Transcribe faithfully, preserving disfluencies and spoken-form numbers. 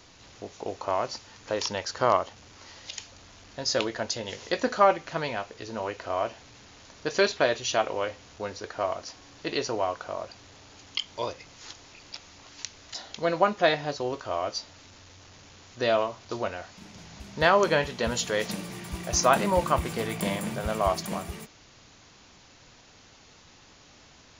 all cards, plays the next card. And so we continue. If the card coming up is an Oi card, the first player to shout Oi wins the cards. It is a wild card. Oi. When one player has all the cards, they are the winner. Now we're going to demonstrate a slightly more complicated game than the last one.